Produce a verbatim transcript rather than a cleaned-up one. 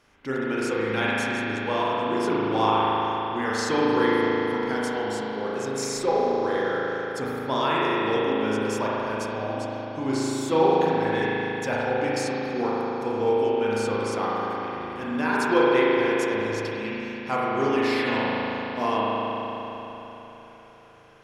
during the Minnesota United season as well. And the reason why we are so grateful for Pence Home support is it's so rare to find a local business like Pence Homes who is so committed to helping support the local Minnesota soccer community. And that's what Nate Pence and his team have really shown. Um,